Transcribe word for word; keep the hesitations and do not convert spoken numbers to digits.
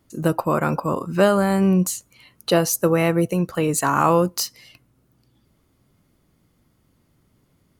the quote-unquote villains, just the way everything plays out.